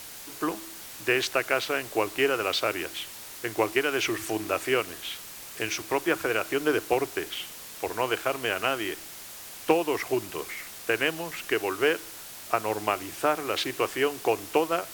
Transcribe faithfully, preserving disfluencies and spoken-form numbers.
ejemplo de esta casa en cualquiera de las áreas, en cualquiera de sus fundaciones, en su propia federación de deportes, por no dejarme a nadie. Todos juntos tenemos que volver a normalizar la situación con toda